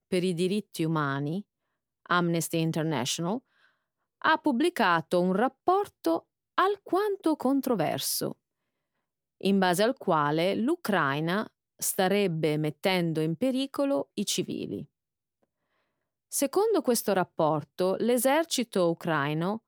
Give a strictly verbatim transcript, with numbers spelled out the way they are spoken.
per i diritti umani, Amnesty International, ha pubblicato un rapporto alquanto controverso, in base al quale l'Ucraina starebbe mettendo in pericolo i civili. Secondo questo rapporto, l'esercito ucraino